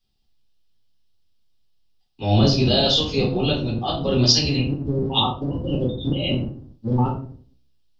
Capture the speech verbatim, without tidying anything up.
ما هو مسجد ايا صوفيا بقول لك من اكبر المساجد اللي في العاصمه الاسلام.